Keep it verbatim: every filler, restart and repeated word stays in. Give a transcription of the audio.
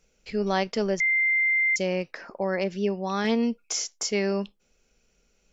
who like to listen to music, or if you want to